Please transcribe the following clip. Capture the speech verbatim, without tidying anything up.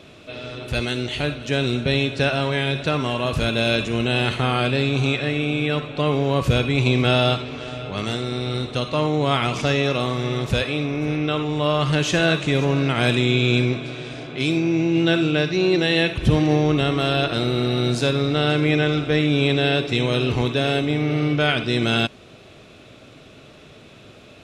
فمن حج البيت أو اعتمر فلا جناح عليه أن يطوف بهما ومن تطوع خيرا فإن الله شاكر عليم إن الذين يكتمون ما أنزلنا من البينات والهدى من بعد ما